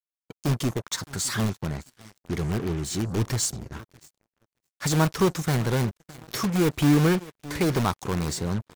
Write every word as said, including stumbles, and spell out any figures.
인기곡 차트 상위권에 이름을 올리지 못했습니다. 하지만 트로트 팬들은 특유의 비음을 트레이드마크로 내세운